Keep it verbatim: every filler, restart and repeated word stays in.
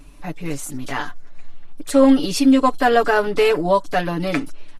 발표했습니다. 총 이십육억 달러 가운데 오억 달러는